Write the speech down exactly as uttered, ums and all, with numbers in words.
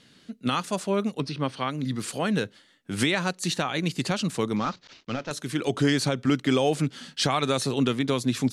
nachverfolgen und sich mal fragen, liebe Freunde, wer hat sich da eigentlich die Taschen voll gemacht? Man hat das Gefühl, okay, ist halt blöd gelaufen, schade, dass das unter Windhorst nicht funktioniert.